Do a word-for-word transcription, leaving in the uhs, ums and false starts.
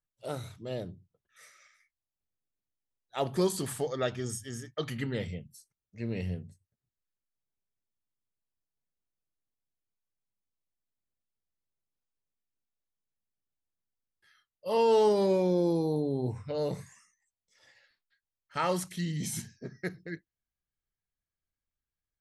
Oh, man, I'm close to four. Like, is is it okay? Give me a hint. Give me a hint. Oh, oh, house keys.